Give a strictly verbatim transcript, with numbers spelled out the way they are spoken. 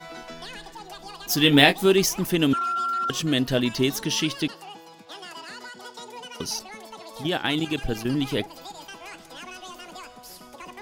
Zu den merkwürdigsten Phänomenen der deutschen Mentalitätsgeschichte hier einige persönliche Erklärungen.